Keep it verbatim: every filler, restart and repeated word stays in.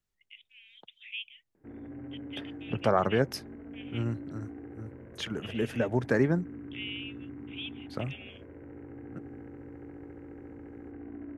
بتاع العربيات. مم، مم، مم. شو- في في العبور تقريبا. صح.